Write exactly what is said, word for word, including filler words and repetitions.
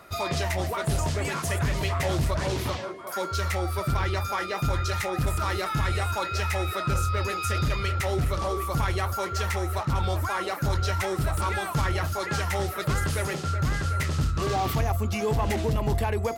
For Jehovah, the Spirit taking me over, over. For Jehovah, fire, fire. For Jehovah, fire, fire. For Jehovah, the Spirit taking me over, over. Fire for Jehovah, I'm on fire for Jehovah, I'm on fire for Jehovah, the Spirit. I'm on fire for Jehovah, I'm gonna carry weapons.